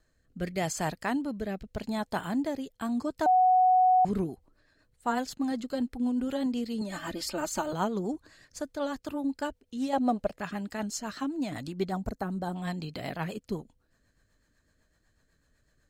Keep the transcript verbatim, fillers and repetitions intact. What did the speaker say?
Berdasarkan beberapa pernyataan dari anggota buruh, Files mengajukan pengunduran dirinya hari Selasa lalu setelah terungkap ia mempertahankan sahamnya di bidang pertambangan di daerah itu.